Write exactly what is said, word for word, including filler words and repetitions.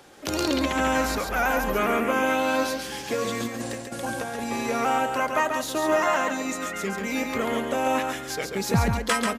São as bambas que eu devia ter putaria. Tropa dos Soares, sempre pronta. Sequência de toma.